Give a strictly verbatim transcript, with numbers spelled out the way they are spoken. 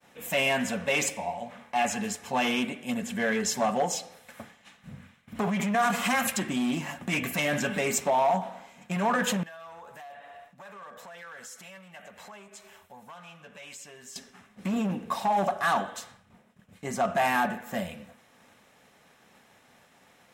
fans of baseball as it is played in its various levels. But we do not have to be big fans of baseball in order to know that whether a player is standing at the plate or running the bases, being called out is a bad thing.